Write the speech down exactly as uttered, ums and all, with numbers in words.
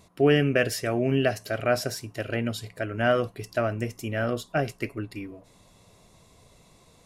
Pueden verse aún las terrazas y terrenos escalonados que estaban destinados a este cultivo.